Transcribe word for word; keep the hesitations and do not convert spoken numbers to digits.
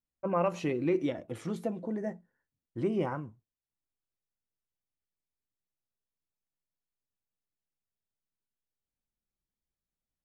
انا ما اعرفش ليه يعني الفلوس تعمل كل ده. ليه يا عم؟